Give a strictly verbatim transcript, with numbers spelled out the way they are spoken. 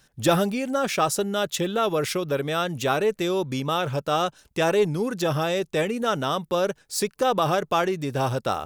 જહાંગીરના શાસનના છેલ્લા વર્ષો દરમિયાન જ્યારે તેઓ બીમાર હતા, ત્યારે નૂરજહાંએ તેણીના નામ પર સિક્કા બહાર પાડી દીધા હતા.